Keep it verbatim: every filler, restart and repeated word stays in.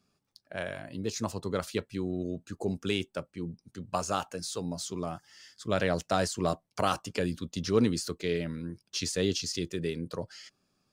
Eh, invece una fotografia più, più completa, più, più basata insomma sulla, sulla realtà e sulla pratica di tutti i giorni, visto che mh, ci sei e ci siete dentro.